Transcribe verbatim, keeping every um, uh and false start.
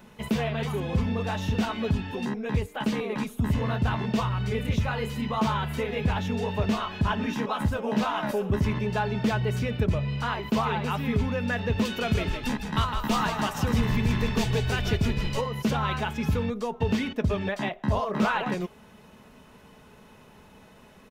Estrema e solo, rumbo che asciugammo tutto, mondo che stasera chi stu suona da pompare. Mezze scale e sti palazzi, e che ci vuoi fermare, a lui ci passa con cazzo. Bomba si tinta all'impianto e sentimi, ai fai, a figure e merda contro me, tu ah fai. Passioni infinite in coppe e tracce, tu oh sai, casi sono coppo beat per me è alright.